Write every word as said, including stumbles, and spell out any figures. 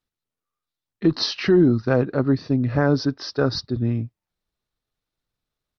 It's true that everything has its destiny.